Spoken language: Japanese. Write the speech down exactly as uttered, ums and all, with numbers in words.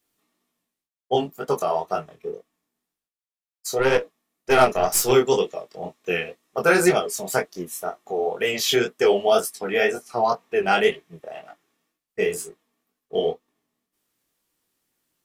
音符とかはわかんないけど。それってなんかそういうことかと思って、まあ、とりあえず今そのさっき言ってた、こう練習って思わずとりあえず触って慣れるみたいなフェーズを